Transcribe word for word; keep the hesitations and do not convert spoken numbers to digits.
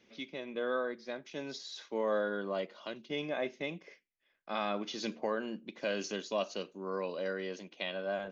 You can, there are exemptions for like hunting, I think, uh, which is important because there's lots of rural areas in Canada.